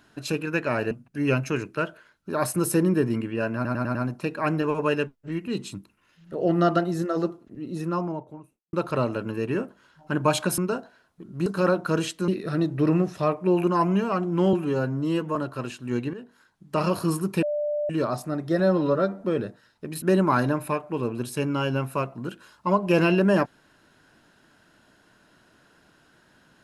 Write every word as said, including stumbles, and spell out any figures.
çekirdek aile büyüyen çocuklar aslında senin dediğin gibi yani hani, hani hani tek anne babayla büyüdüğü için onlardan izin alıp izin almama konusunda kararlarını veriyor. Hani başkasında bir kara karıştığı hani durumun farklı olduğunu anlıyor. Hani ne oluyor yani niye bana karışılıyor gibi daha hızlı tepki veriyor. Aslında hani genel olarak böyle. E biz benim ailem farklı olabilir, senin ailen farklıdır. Ama genelleme